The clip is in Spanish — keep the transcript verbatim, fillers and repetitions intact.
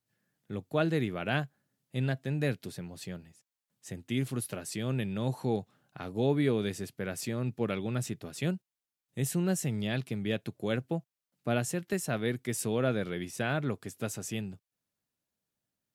lo cual derivará en atender tus emociones. Sentir frustración, enojo, agobio o desesperación por alguna situación es una señal que envía tu cuerpo para hacerte saber que es hora de revisar lo que estás haciendo.